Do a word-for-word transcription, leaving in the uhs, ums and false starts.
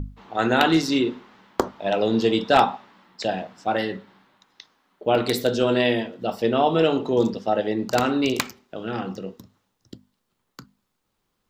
analisi è la longevità, cioè fare qualche stagione da fenomeno è un conto, fare venti anni è un altro.